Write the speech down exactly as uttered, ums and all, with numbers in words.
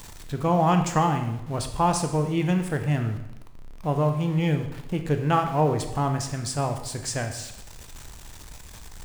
To go on trying was possible even for him, although he knew he could not always promise himself success.